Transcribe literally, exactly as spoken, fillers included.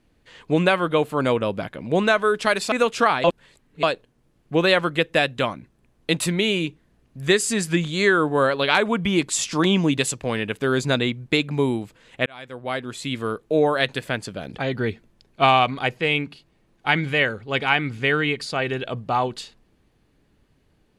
will never go for an Odell Beckham. Will never try to sign. They'll try, but will they ever get that done? And to me, this is the year where, like, I would be extremely disappointed if there is not a big move at either wide receiver or at defensive end. I agree. Um, I think I'm there. Like, I'm very excited about